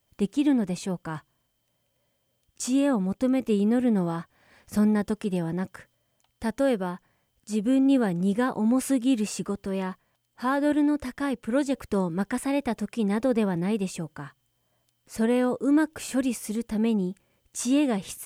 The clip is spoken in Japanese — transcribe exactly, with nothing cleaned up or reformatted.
できるのでしょうか。知恵を求めて祈るのはそんな時ではなく、例えば自分には荷が重すぎる仕事やハードルの高いプロジェクトを任された時などではないでしょうか。それをうまく処理するために知恵が必